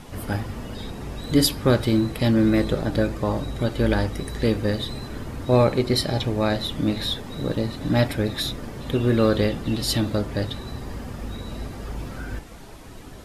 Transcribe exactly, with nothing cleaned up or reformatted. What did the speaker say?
five. This protein can be made to undergo proteolytic cleavage, or it is otherwise mixed with a matrix to be loaded in the sample plate.